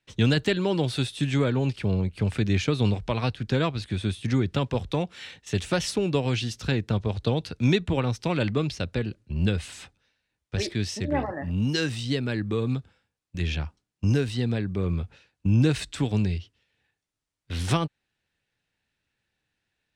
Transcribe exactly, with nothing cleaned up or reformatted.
Il y en a tellement dans ce studio à Londres qui ont, qui ont fait des choses. On en reparlera tout à l'heure parce que ce studio est important. Cette façon d'enregistrer est importante. Mais pour l'instant, l'album s'appelle Neuf. Parce oui, que c'est le neuvième album déjà. Neuvième album. Neuf tournées. vingt